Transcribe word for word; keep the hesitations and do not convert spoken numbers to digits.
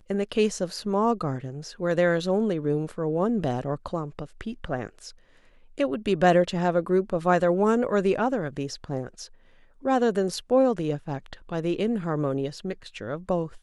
In the case of small gardens, where there is only room for one bed or clump of peat plants, it would be better to have a group of either one or the other of these plants, rather than spoil the effect by the inharmonious mixture of both.